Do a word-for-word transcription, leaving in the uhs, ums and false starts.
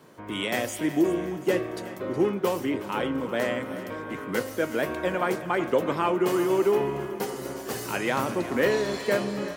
Если будет Rundowil Heimweg, ich möchte black and white, my dog, how do you do? Adiato, knäcken.